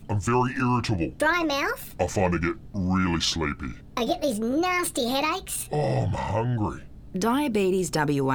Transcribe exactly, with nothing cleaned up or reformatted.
I'm very irritable. Dry mouth? I find I get really sleepy. I get these nasty headaches. Oh, I'm hungry. Diabetes W A